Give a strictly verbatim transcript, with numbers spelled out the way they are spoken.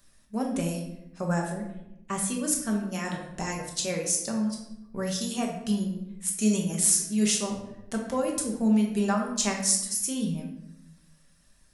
One day, however, as he was coming out of a bag of cherry stones, where he had been stealing as usual, the boy to whom it belonged chanced to see him.